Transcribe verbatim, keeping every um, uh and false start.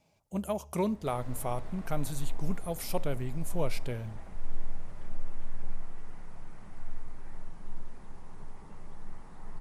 Und auch Grundlagenfahrten kann sie sich gut auf Schotterwegen vorstellen.